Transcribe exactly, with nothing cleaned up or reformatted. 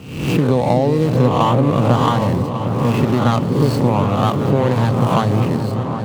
to go all the way to the bottom of the island, which should be about this long, about four and a half to five inches.